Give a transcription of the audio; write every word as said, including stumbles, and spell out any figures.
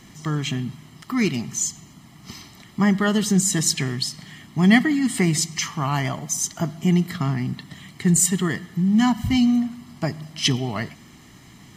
Version. Greetings. My brothers and sisters, whenever you face trials of any kind, consider it nothing but joy.